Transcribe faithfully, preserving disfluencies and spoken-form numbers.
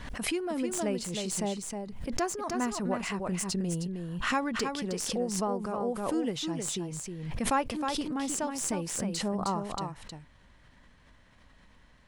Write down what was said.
A few moments, a few moments later, later she, said, she said, "It does not, it does matter, not what matter what happens, what happens to, me, to me, how ridiculous, how ridiculous or vulgar or, vulgar or foolish, or foolish I, seem, I seem, if I can, if keep, I can myself keep myself safe, safe until, until after. after."